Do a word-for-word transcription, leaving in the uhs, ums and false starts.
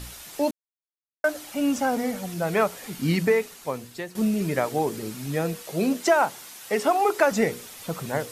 행사를 한다면 이백 번째 손님이라고 내년 공짜의 선물까지. 저 그날